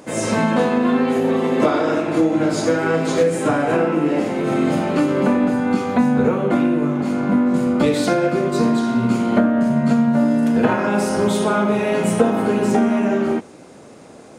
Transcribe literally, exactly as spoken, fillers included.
Banku na szklaczkę starannie robiła pierwsze wycieczki. Raz poszła więc do fryzjera.